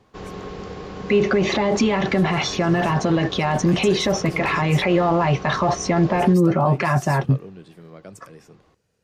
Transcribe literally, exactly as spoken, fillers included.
Bydd gweithredu argymhellion yr adolygiad yn ceisio sicrhau rheolaeth achosion barnwrol gadarn.